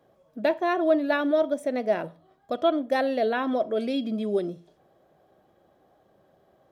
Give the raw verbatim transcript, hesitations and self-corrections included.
Dakar woni laamorgo Sénégal ko ton galle laamorɗo leydi ndi woni